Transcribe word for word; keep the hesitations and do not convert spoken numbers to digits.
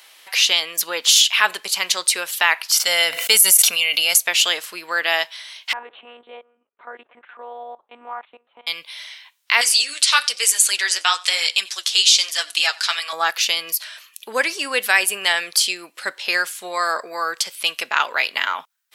actions which have the potential to affect the business community, especially if we were to have a change in party control in Washington. As you talk to business leaders about the implications of the upcoming elections, what are you advising them to prepare for or to think about right now?